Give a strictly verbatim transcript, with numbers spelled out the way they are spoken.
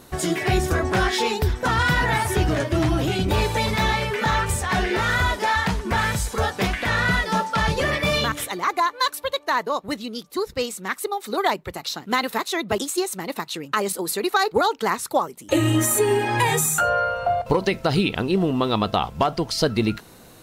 Toothpaste for brushing, para siguraduhin ngipin ay Max Alaga. Max Protektado pa unique. Max Alaga, Max Protektado with unique toothpaste maximum fluoride protection. Manufactured by A C S Manufacturing. I S O certified world-class quality. A C S. Protektahi ang imong mga mata batok sa dilik